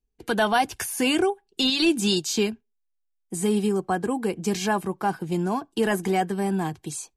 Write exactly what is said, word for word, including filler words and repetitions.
подавать к сыру или дичи», заявила подруга, держа в руках вино и разглядывая надпись.